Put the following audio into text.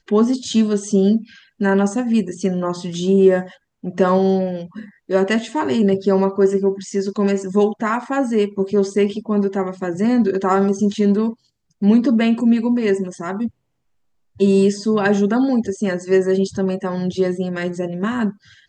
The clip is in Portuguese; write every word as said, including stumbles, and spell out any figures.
positivo, assim, na nossa vida, assim, no nosso dia. Então, eu até te falei, né, que é uma coisa que eu preciso começar, voltar a fazer, porque eu sei que quando eu tava fazendo, eu tava me sentindo muito bem comigo mesma, sabe? E isso ajuda muito, assim, às vezes a gente também tá um diazinho mais desanimado,